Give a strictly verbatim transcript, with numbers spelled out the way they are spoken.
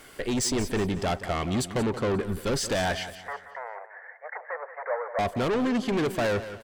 A C Infinity dot com. Use promo code THESTASH. You can save a few dollars off not only the humidifier,